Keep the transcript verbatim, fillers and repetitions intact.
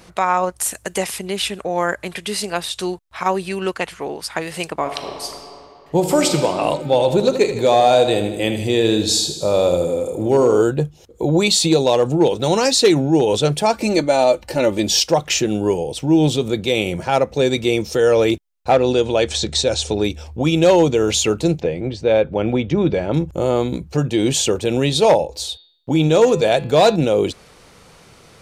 about a definition or introducing us to how you look at roles, how you think about roles. Well, first of all, well, if we look at God and, and His uh, Word, we see a lot of rules. Now, when I say rules, I'm talking about kind of instruction rules, rules of the game, how to play the game fairly, how to live life successfully. We know there are certain things that when we do them, um, produce certain results. We know that. God knows